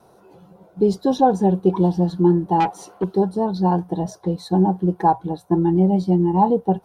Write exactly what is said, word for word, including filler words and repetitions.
Vistos els articles esmentats i tots els altres que hi són aplicables de manera general i particular.